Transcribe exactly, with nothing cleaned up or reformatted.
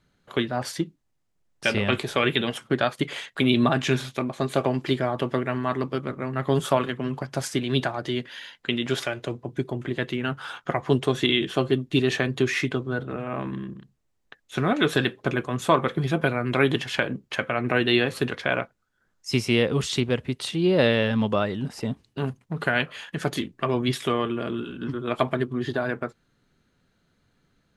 con i tasti. Sì. Qualche solo richiede un sacco di tasti, quindi immagino sia stato abbastanza complicato programmarlo poi per una console che comunque ha tasti limitati, quindi giustamente è un po' più complicatina. Però appunto sì, so che di recente è uscito per... ehm, se non erro se le- per le console, perché mi sa per Android già c'è, cioè per Android e iOS già c'era. Sì, sì, eh, uscì per P C e mobile, sì. Mm, ok, infatti avevo visto il- il- la campagna pubblicitaria per